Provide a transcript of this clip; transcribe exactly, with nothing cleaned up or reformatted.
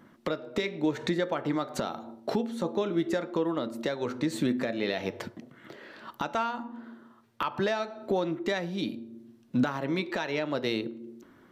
प्रत्येक गोष्टीच्या पाठीमागचा खूप सखोल विचार करूनच त्या गोष्टी स्वीकारलेल्या आहेत। आता आपल्या कोणत्याही धार्मिक कार्यामध्ये